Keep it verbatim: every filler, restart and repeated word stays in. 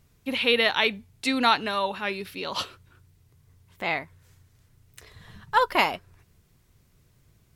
I hate it. I do not know how you feel. Fair. Okay.